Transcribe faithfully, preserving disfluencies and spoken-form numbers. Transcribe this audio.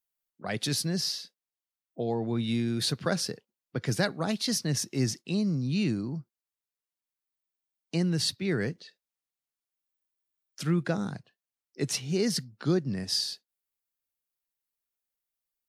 righteousness, or will you suppress it? Because that righteousness is in you, in the Spirit, through God. It's His goodness